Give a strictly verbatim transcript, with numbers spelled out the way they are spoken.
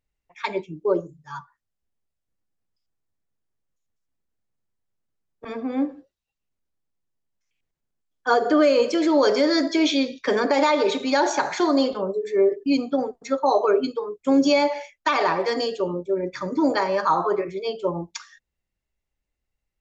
看着挺过瘾的。嗯哼。呃，对，就是我觉得就是可能大家也是比较享受那种就是运动之后或者运动中间带来的那种就是疼痛感也好，或者是那种